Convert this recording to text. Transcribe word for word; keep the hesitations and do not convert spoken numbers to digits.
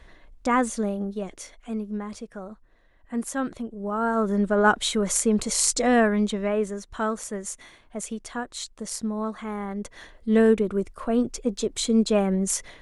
dazzling yet enigmatical, and something wild and voluptuous seemed to stir in Gervaise's pulses as he touched the small hand loaded with quaint Egyptian gems